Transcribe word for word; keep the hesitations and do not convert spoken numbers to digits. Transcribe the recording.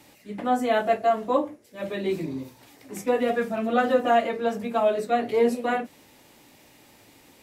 इतना से यहाँ तक का हमको यहाँ पे लिख लिए। इसके बाद यहाँ पे फॉर्मूला जो होता है ए प्लस बी का होल स्क्वायर, ए स्क्वायर